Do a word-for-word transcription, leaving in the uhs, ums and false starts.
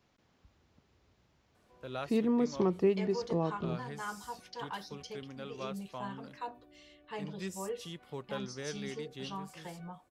Фильмы смотреть Er wurde бесплатно. Partner namhafter Architekten wie Emil van Kamp, Heinrich Wolff, Ernst Jüsch, Jean Krämer.